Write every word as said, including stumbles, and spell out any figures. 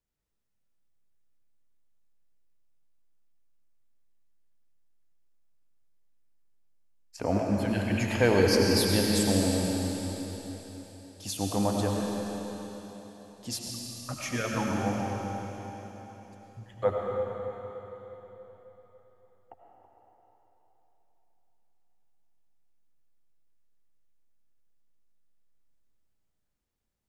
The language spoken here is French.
C'est vraiment des souvenirs que tu crées, ouais. C'est des souvenirs qui sont, qui sont, comment dire, qui sont intuables en gros. Je sais pas.